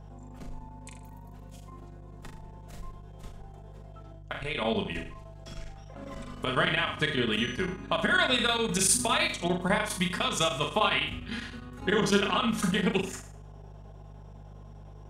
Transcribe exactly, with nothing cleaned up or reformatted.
I hate all of you. But right now, particularly you two. Apparently, though, despite, or perhaps because of the fight, it was an unforgettable...